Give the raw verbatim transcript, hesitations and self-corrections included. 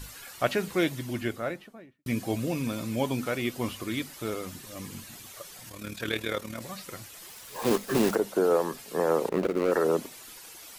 Acest proiect de buget are ceva din comun în modul în care e construit, în înțelegerea dumneavoastră? Cred că, într-adevăr,